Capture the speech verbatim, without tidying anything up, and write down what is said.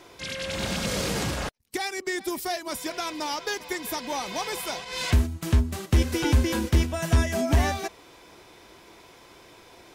Kenny B too famous, you don't know. Big things are going. What me say? People are your